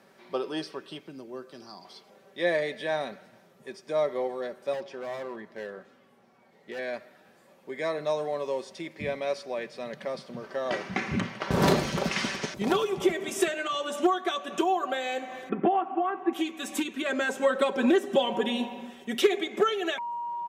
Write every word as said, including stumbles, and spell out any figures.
but at least we're keeping the work in-house. Yeah, hey, John. It's Doug over at Felcher Auto Repair. Yeah, we got another one of those T P M S lights on a customer car. You know you can't be sending all this work out the door, man. The boss wants to keep this T P M S work up in this bumpity. You can't be bringing that